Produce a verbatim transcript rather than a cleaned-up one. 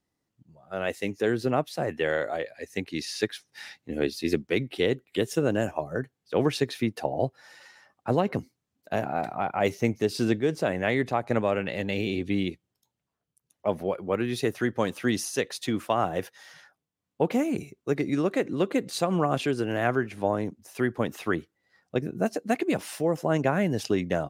And I think there's an upside there. I, I think he's six, you know, he's, he's a big kid, gets to the net hard. He's over six feet tall. I like him. I, I, I think this is a good sign. Now you're talking about an, an A A V of what, what did you say? three point three six two five. Okay. Look at you look at, look at some rosters at an average volume, three point three. Like that's, that could be a fourth line guy in this league now.